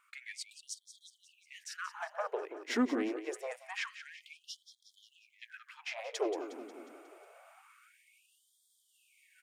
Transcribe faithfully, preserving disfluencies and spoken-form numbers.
It's not hyperbole. TruGreen is the official drinking of the P G A Tour.